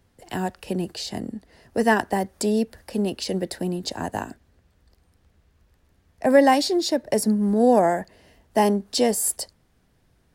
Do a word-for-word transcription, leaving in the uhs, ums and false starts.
without connection, without that deep connection between each other. A relationship is more than just